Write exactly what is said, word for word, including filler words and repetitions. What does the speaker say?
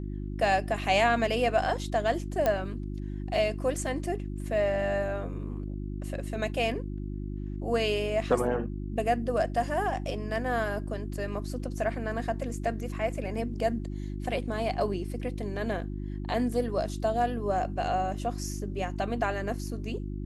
ك كحياة عملية بقى اشتغلت كول سنتر في في في مكان، وحسيت تمام. بجد وقتها ان انا كنت مبسوطة بصراحة ان انا خدت الستاب دي في حياتي، لان هي بجد فرقت معايا قوي. فكرة ان انا انزل واشتغل وابقى شخص بيعتمد على نفسه دي